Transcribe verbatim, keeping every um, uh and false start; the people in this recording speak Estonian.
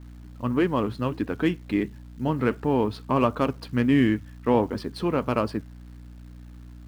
on võimalus nautida kõiki Mon Repos a la carte menüü roogasid, suurepärasid